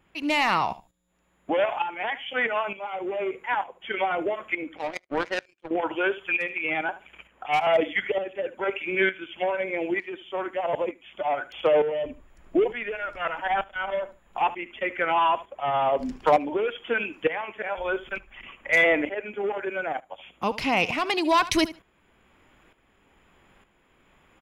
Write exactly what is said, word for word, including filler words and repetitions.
right now? Well, I'm actually on my way out to my walking point. We're heading toward Liston, Indiana. Uh, you guys had breaking news this morning, and we just sort of got a late start. So um, we'll be there about a half hour. I'll be taking off um, from Liston, downtown Liston, and heading toward Indianapolis. Okay. How many walked with